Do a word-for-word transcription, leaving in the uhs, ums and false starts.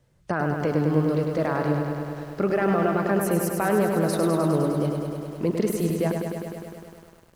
Tante del mondo letterario programma una vacanza in Spagna con la sua nuova moglie, mentre Silvia